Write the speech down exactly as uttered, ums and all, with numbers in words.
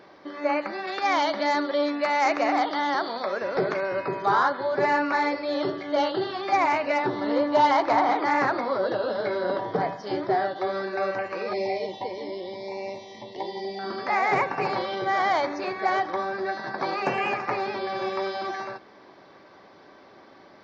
తెలియగ మృగగణములు వాగురమని తెలియగ మృగగణములు వచ్చితగులుడేసి వచ్చితగులు